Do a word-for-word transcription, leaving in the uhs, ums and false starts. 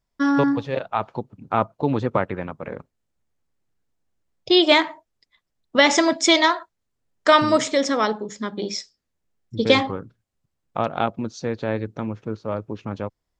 तो हाँ। मुझे आपको आपको मुझे पार्टी देना पड़ेगा। ठीक है। वैसे मुझसे ना कम हम्म। मुश्किल सवाल पूछना प्लीज। ठीक है। बिल्कुल। और आप मुझसे चाहे जितना मुश्किल सवाल पूछना चाहो।